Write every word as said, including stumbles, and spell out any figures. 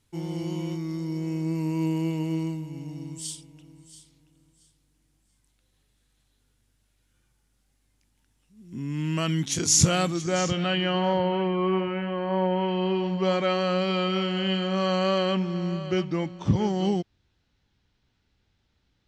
من که سر در نیاورم به دو کو